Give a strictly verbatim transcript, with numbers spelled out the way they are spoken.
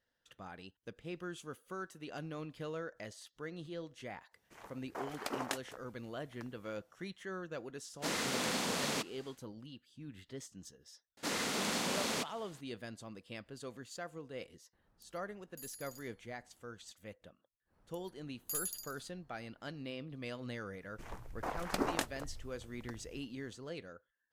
body. The papers refer to the unknown killer as Spring-Heeled Jack, from the Old English urban legend of a creature that would assault you and be able to leap huge distances. The tale follows the events on the campus over several days, starting with the discovery of Jack's first victim, told in the first person by an unnamed male narrator, recounting the events to us readers eight years later.